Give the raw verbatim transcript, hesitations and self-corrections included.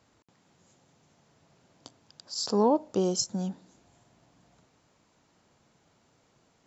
сло песни